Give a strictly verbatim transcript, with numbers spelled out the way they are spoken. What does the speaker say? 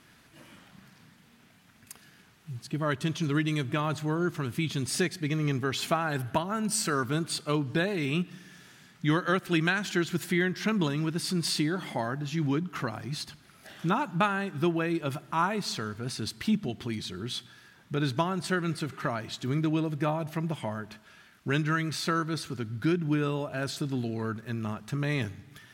Let's give our attention to the reading of God's Word from Ephesians six, beginning in verse five. Bondservants, obey your earthly masters with fear and trembling, with a sincere heart, as you would Christ, not by the way of eye service as people pleasers, but as bondservants of Christ, doing the will of God from the heart, rendering service with a good will as to the Lord and not to man,